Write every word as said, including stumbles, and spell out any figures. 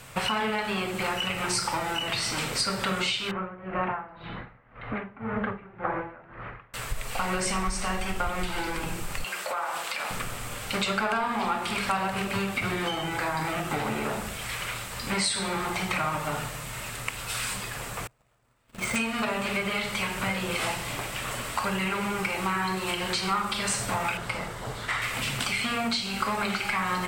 Fare la nebbia per nascondersi sotto lo scivolo del garage, nel punto più buio, quando siamo stati bambini, in quattro, e giocavamo a chi fa la pipì più lunga nel buio. Nessuno ti trova. Mi sembra di vederti apparire, con le lunghe mani e le ginocchia sporche. Ti fingi come il cane